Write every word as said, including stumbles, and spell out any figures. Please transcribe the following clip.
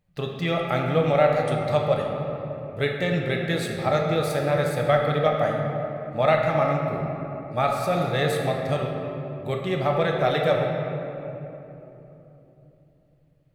ତୃତୀୟ ଆଙ୍ଗ୍ଲୋ-ମରାଠା ଯୁଦ୍ଧ ପରେ ବ୍ରିଟେନ୍ ବ୍ରିଟିଶ୍ ଭାରତୀୟ ସେନାରେ ସେବା କରିବା ପାଇଁ ମରାଠାମାନଙ୍କୁ ମାର୍ଶାଲ ରେସ୍ ମଧ୍ୟରୁ ଗୋଟିଏ ଭାବରେ ତାଲିକାଭୁକ୍ତ